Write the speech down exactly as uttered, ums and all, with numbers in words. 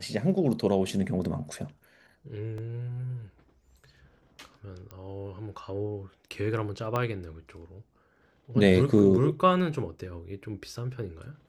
이제 한국으로 돌아오시는 경우도 많고요. 음. 그러면 어 한번 가볼 계획을 한번 짜봐야겠네요 그쪽으로. 어, 근데 네, 물, 그 물가는 좀 어때요? 이게 좀 비싼 편인가요?